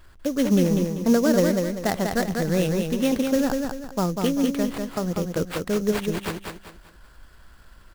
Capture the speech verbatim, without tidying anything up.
It was noon, and the weather that had threatened to rain began to clear up, while gaily dressed holiday folks filled the streets.